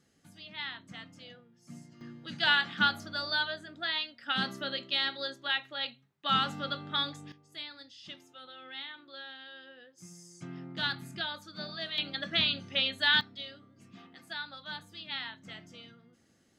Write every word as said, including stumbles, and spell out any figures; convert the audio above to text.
We have tattoos. We've got hearts for the lovers and playing cards for the gamblers, black flag bars for the punks, sailing ships for the ramblers. Got skulls for the living and the pain pays our dues. And some of us, we have tattoos.